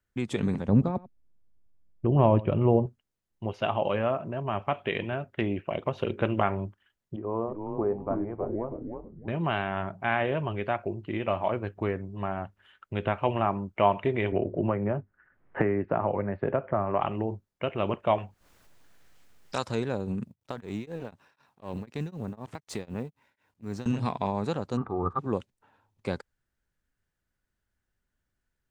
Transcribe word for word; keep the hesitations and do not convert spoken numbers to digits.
đi chuyện mình phải đóng góp. Đúng rồi, chuẩn luôn. Một xã hội á, nếu mà phát triển á, thì phải có sự cân bằng giữa quyền và nghĩa vụ á. Nếu mà ai á, mà người ta cũng chỉ đòi hỏi về quyền mà người ta không làm tròn cái nghĩa vụ của mình á, thì xã hội này sẽ rất là loạn luôn, rất là bất công. Tao thấy là tao để ý ấy là ở mấy cái nước mà nó phát triển ấy, người dân họ rất là tuân thủ pháp luật, kể